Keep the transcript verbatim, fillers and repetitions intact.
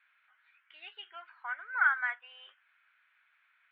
که یکی گفت خانم محمدی